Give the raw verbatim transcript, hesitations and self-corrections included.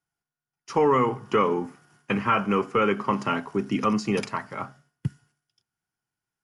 Toro dove and had no further contact with the unseen attacker.